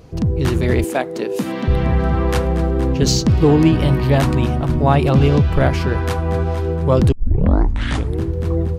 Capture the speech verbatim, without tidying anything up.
is very effective. Just slowly and gently apply a little pressure while doing